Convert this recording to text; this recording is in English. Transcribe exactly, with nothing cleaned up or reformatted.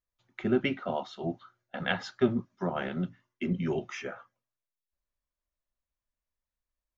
Killerby Castle and Askham Bryan in Yorkshire.